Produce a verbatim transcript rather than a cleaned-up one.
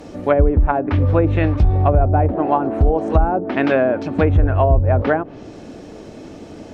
where we've had the completion of our basement one floor slab and the completion of our ground.